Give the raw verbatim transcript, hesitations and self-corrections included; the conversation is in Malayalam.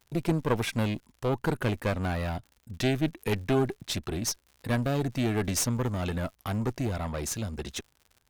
American professional Pokker കളിക്കാരനായ David Edward ചിപ്രീസ് രണ്ടായിരത്തിയേഴ് ഡിസംബർ നാലിന് അൻപത്തിയാറാം വയസ്സിൽ അന്തരിച്ചു.